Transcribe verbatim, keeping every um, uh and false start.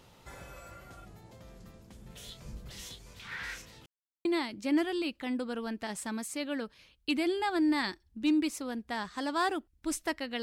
ಜನರಲ್ಲಿ ಕಂಡುಬರುವಂತಹ ಸಮಸ್ಯೆಗಳು ಇದೆಲ್ಲವನ್ನ ಬಿಂಬಿಸುವಂತ ಹಲವಾರು ಪುಸ್ತಕಗಳ